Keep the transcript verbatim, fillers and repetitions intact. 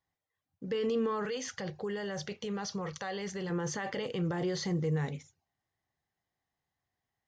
Benny Morris calcula las víctimas mortales de la masacre en varios centenares.